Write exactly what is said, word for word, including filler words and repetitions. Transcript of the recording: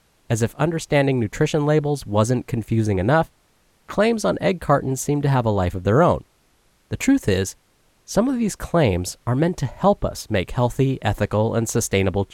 As if understanding nutrition labels wasn't confusing enough, claims on egg cartons seem to have a life of their own. The truth is, some of these claims are meant to help us make healthy, ethical, and sustainable